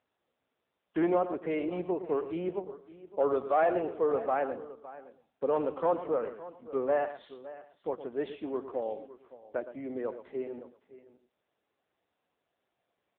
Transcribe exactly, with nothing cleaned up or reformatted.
Do not repay evil for evil or reviling for reviling, but on the contrary, bless, for to this you were called, that you may obtain